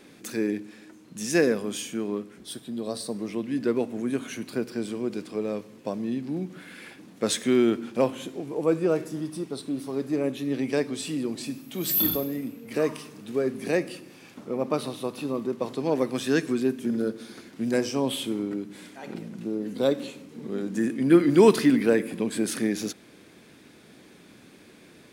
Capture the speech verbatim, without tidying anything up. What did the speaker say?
très disert sur ce qui nous rassemble aujourd'hui. D'abord, pour vous dire que je suis très, très heureux d'être là parmi vous. Parce que, alors, on va dire activity, parce qu'il faudrait dire ingénierie grecque aussi. Donc, si tout ce qui est en grec doit être grec, on ne va pas s'en sortir dans le département. On va considérer que vous êtes une, une agence euh, de grecque, euh, une, une autre île grecque. Donc, ce serait... Ce serait